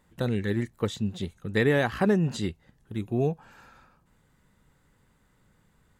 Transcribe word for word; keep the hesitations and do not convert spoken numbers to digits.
결단을 내릴 것인지, 내려야 하는지, 그리고